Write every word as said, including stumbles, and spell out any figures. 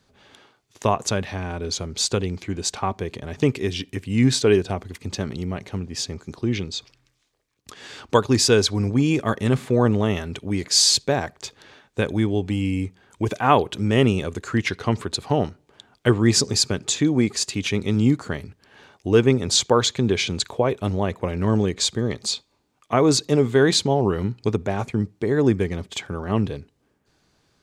thoughts I'd had as I'm studying through this topic. And I think as, if you study the topic of contentment, you might come to these same conclusions. Barclay says, when we are in a foreign land, we expect that we will be without many of the creature comforts of home. I recently spent two weeks teaching in Ukraine, living in sparse conditions quite unlike what I normally experience. I was in a very small room with a bathroom barely big enough to turn around in.